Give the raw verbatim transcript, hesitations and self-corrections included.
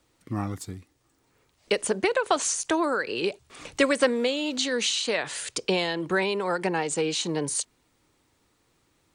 morality? It's a bit of a story. There was a major shift in brain organization and